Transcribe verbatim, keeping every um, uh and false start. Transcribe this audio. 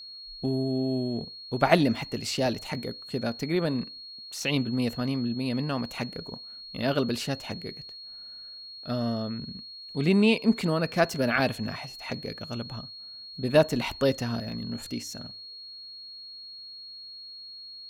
و... وبعلم حتى الأشياء اللي تحقق كذا. تقريبا تسعين بالمية ثمانين بالمية منهم تحققوا، يعني أغلب الأشياء تحققت. أم... ولأني يمكن وأنا كاتب أنا عارف أنها حتتحقق أغلبها، بالذات اللي حطيتها يعني إنه في دي السنة.